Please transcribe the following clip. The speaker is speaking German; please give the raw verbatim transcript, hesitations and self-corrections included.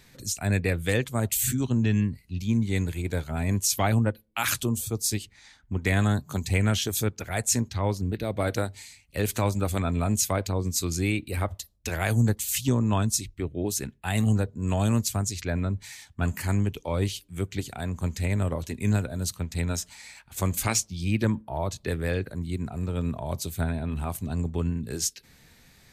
ist eine der weltweit führenden Linienreedereien, zweihundertachtundvierzig moderne Containerschiffe, dreizehntausend Mitarbeiter, elftausend davon an Land, zweitausend zur See. Ihr habt dreihundertvierundneunzig Büros in hundertneunundzwanzig Ländern. Man kann mit euch wirklich einen Container oder auch den Inhalt eines Containers von fast jedem Ort der Welt an jeden anderen Ort, sofern er an einen Hafen angebunden ist,